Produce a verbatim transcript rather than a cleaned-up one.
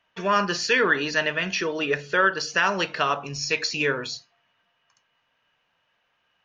It won the series and eventually a third Stanley Cup in six years.